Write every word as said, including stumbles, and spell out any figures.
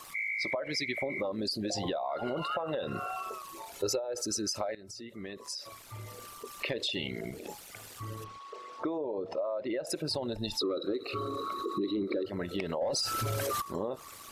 Sobald wir sie gefunden haben, müssen wir sie jagen und fangen. Das heißt, es ist Hide and Seek mit Catching. Gut, äh, die erste Person ist nicht so weit weg. Wir gehen gleich einmal hier hinaus. Ja,